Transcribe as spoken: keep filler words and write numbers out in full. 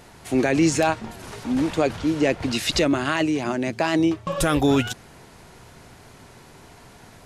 fungaliza, mtu akija akijificha mahali haonekani. Tangu